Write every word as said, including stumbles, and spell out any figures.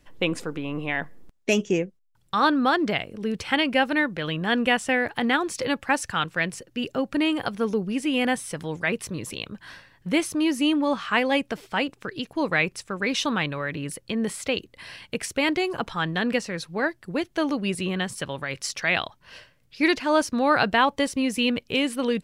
Thanks for being here. Thank you. On Monday, Lieutenant Governor Billy Nungesser announced in a press conference the opening of the Louisiana Civil Rights Museum. This museum will highlight the fight for equal rights for racial minorities in the state, expanding upon Nungesser's work with the Louisiana Civil Rights Trail. Here to tell us more about this museum is the Lieutenant